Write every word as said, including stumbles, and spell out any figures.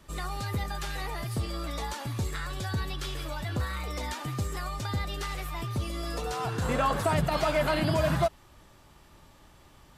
No one's ever gonna hurt you, love. I'm gonna give you all of my love. Nobody matters like you. Tidak offside tampaknya kali ini bola di